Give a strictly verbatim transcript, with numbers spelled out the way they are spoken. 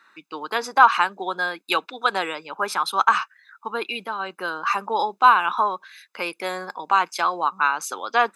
居多。但是到韩国呢，有部分的人也会想说啊，会不会遇到一个韩国欧巴，然后可以跟欧巴交往啊什么？但